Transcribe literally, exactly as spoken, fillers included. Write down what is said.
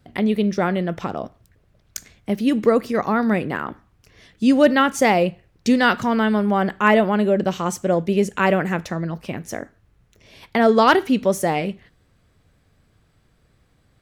and you can drown in a puddle. If you broke your arm right now, you would not say, do not call nine one one. I don't want to go to the hospital because I don't have terminal cancer. And a lot of people say,